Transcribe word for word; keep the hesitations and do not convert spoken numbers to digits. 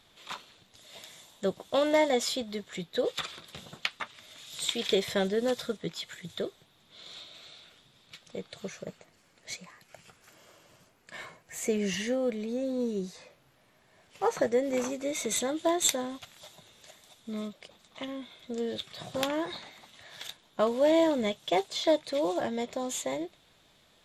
Donc on a la suite de Pluto, suite et fin de notre petit Pluto. C'est trop chouette, j'ai hâte. C'est joli. Oh, ça donne des idées, c'est sympa ça. Donc un, deux, trois. Ah ouais, on a quatre châteaux à mettre en scène.